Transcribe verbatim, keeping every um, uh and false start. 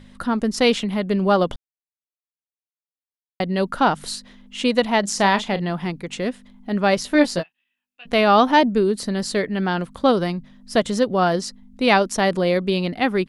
Compensation had been well applied. Had no cuffs, she that had sash had no handkerchief, and vice versa. But they all had boots and a certain amount of clothing, such as it was, the outside layer being in every